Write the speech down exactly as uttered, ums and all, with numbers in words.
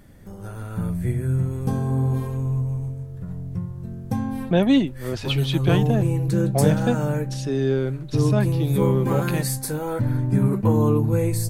Mais oui, euh, c'est une super idée. En effet, c'est euh, ça qui nous manquait.